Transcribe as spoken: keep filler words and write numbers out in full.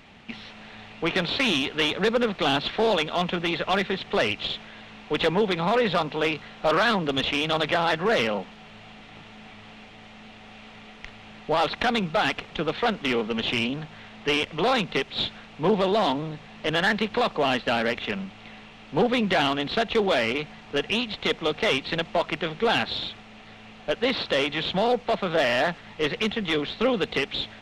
We can see the ribbon of glass falling onto these orifice plates, which are moving horizontally around the machine on a guide rail, whilst coming back to the front view of the machine, the blowing tips move along in an anti-clockwise direction, moving down in such a way that each tip locates in a pocket of glass. At this stage, a small puff of air is introduced through the tips